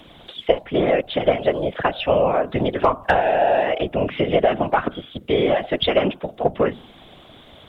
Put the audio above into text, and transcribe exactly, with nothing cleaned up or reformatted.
qui s'appelait Challenge Administration deux mille vingt. Euh, et donc ces élèves ont participé à ce challenge pour proposer